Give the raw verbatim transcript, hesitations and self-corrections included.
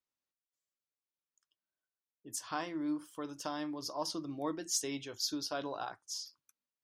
Its high roof for the time was also the morbid stage of suicidal acts.